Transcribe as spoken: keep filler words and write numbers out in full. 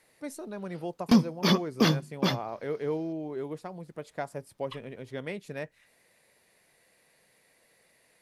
Pensando, né, mano, em voltar a fazer alguma coisa, né? Assim, eu, eu, eu gostava muito de praticar certo esporte antigamente, né?